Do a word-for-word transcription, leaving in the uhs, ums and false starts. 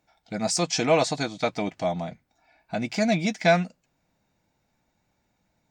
לנסות שלא לעשות את אותה טעות פעמיים. אני כן אגיד כאן